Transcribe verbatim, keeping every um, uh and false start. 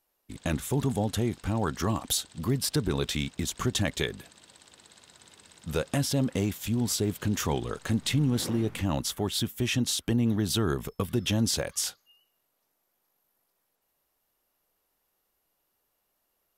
and photovoltaic power drops, grid stability is protected. The S M A FuelSave controller continuously accounts for sufficient spinning reserve of the gensets.